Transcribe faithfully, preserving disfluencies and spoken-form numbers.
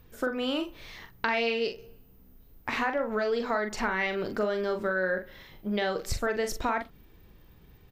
For me, I had a really hard time going over notes for this podcast.